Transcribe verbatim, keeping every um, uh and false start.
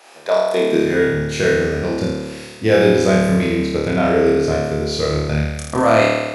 I don't think that they're shared with Hilton. Yeah, they're designed for meetings, but they're not really designed for this sort of thing. Right.